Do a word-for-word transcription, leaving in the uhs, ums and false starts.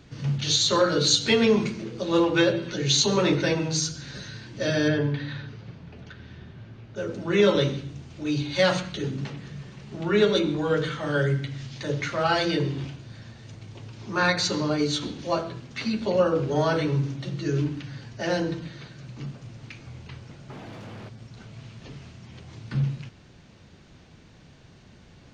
just sort of spinning a little bit. There's so many things, and that really we have to really work hard to try and maximize what people are wanting to do. And